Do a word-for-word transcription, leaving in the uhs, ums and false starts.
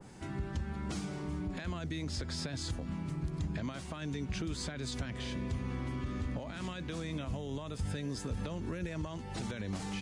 Am I being successful? Am I finding true satisfaction? Or am I doing a whole lot of things that don't really amount to very much?